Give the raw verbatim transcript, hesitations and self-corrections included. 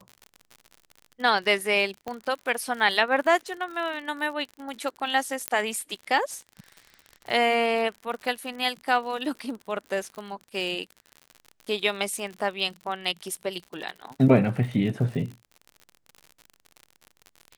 No, desde el punto personal, la verdad yo no me, no me voy mucho con las estadísticas, eh, porque al fin y al cabo lo que importa es como que, que yo me sienta bien con X película, ¿no? Bueno, pues sí, eso sí.